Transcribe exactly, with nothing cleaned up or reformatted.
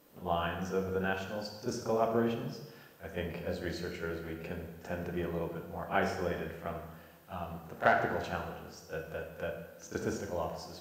lines of the national statistical operations. I think as researchers we can tend to be a little bit more isolated from um, the practical challenges that, that, that statistical offices